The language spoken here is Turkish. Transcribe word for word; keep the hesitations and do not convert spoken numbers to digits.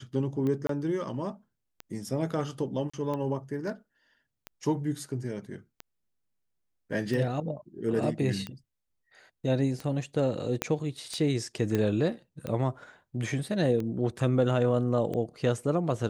bağışıklığını kuvvetlendiriyor ama insana karşı toplanmış olan o bakteriler çok büyük sıkıntı yaratıyor. Ya Bence ama öyle değil abi, yani. yani sonuçta e, çok iç içeyiz kedilerle ama düşünsene, bu tembel hayvanla o kıyaslanamaz